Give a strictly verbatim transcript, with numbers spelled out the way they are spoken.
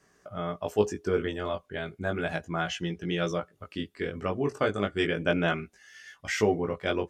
a foci törvény alapján nem lehet más, mint mi azok, akik bravúrt hajtanak végre, de nem a sógorok ellop,